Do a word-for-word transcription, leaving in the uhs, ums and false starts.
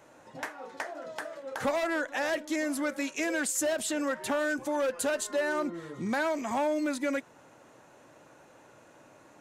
Carter Atkins with the interception return for a touchdown. Mountain Home is going to